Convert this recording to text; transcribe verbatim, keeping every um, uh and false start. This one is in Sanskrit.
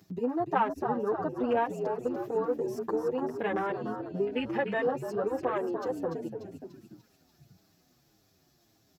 भिन्नतासु लोकप्रिया स्टेबलफोर्ड स्कोरिंग प्रणाली विविधदल स्वरूपाणि च सन्ति।